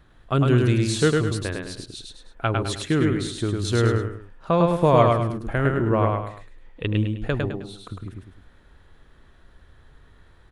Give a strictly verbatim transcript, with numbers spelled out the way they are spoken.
Under these circumstances, I was curious to observe how far from the parent rock any pebbles could be.